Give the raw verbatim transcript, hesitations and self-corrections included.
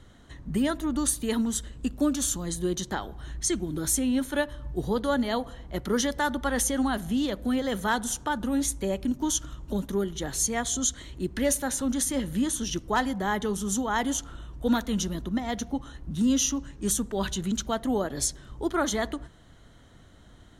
dentro dos termos e condições do edital. Segundo a CEINFRA, o Rodoanel é projetado para ser uma via com elevados padrões técnicos, controle de acessos e prestação de serviços de qualidade aos usuários, como atendimento médico, guincho e suporte vinte e quatro horas. O projeto